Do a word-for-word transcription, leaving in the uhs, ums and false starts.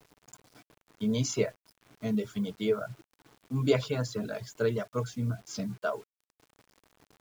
Inicia, en definitiva, un viaje hacia la estrella próxima Centauro.